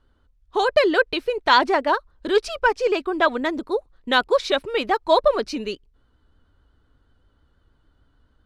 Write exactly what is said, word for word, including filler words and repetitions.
హోటల్లో టిఫిన్ తాజాగా, రుచీపచీ లేకుండా ఉన్నందుకు నాకు షెఫ్ మీద కోపమొచ్చింది.